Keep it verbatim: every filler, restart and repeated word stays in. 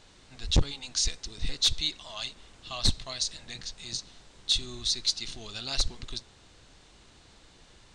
The training set with H P I, house price index, is two sixty-four. The last one, because